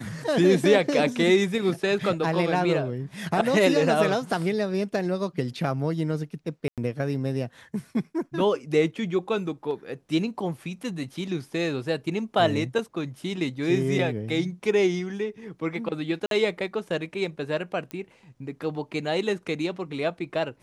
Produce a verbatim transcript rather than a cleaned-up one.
Sí, sí, ¿a, a qué dicen ustedes cuando Al comen? helado, Mira, güey. Ah, no, sí, el a los helado. helados también le avientan luego que el chamoy y no sé qué te pendejada y media. No, de hecho yo cuando co- eh, tienen confites de chile ustedes, o sea, tienen Sí, paletas con chile. Yo sí, decía, qué güey. increíble, porque cuando yo traía acá a Costa Rica y empecé a repartir, de- como que nadie les quería porque le iba a picar.